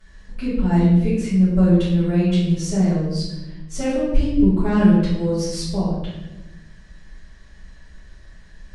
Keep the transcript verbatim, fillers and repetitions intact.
Occupied in fixing the boat and arranging the sails, several people crowded towards the spot.